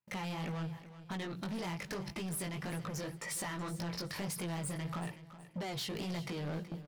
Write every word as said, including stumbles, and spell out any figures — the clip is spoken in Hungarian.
kájáról, hanem a világ top tíz zenekara között számon tartott fesztiválzenekar belső életéről